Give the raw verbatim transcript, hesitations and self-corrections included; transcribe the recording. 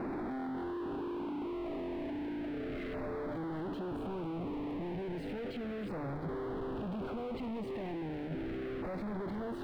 In nineteen forty, when he was fourteen years old, he declared to his family that he would henceforth